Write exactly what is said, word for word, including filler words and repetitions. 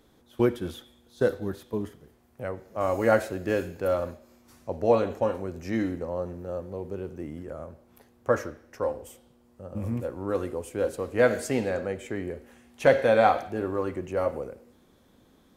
switch is set where it's supposed to be. Yeah, uh, we actually did um, a boiling point with Jude on a little bit of the uh, pressure controls uh, mm-hmm. that really goes through that. So if you haven't seen that, make sure you check that out. Did a really good job with it.